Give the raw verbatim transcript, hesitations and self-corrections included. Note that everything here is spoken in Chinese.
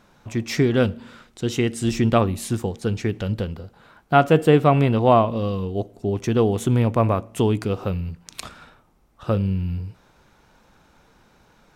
去确认这些资讯到底是否正确等等的。那在这一方面的话，呃，我我觉得我是没有办法做一个很很